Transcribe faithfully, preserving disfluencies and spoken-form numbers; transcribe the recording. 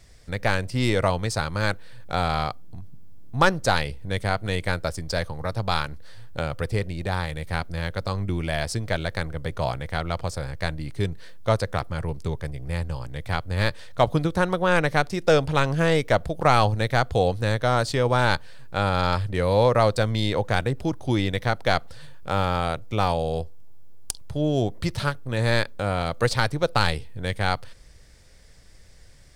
ในการที่เราไม่สามารถมั่นใจนะครับในการตัดสินใจของรัฐบาลประเทศนี้ได้นะครับนะก็ต้องดูแลซึ่งกันและกันกันไปก่อนนะครับแล้วพอสถานการณ์ดีขึ้นก็จะกลับมารวมตัวกันอย่างแน่นอนนะครับนะฮะขอบคุณทุกท่านมากๆนะครับที่เติมพลังให้กับพวกเรานะครับผมนะก็เชื่อว่าเดี๋ยวเราจะมีโอกาสได้พูดคุยนะครับกับเหล่าผู้พิทักษ์นะฮะประชาธิปไตยนะครับ